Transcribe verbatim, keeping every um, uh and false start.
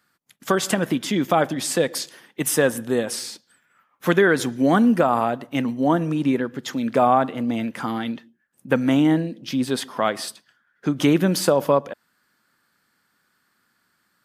First Timothy two, five through six, it says this, "For there is one God and one mediator between God and mankind, the man Jesus Christ, who gave himself up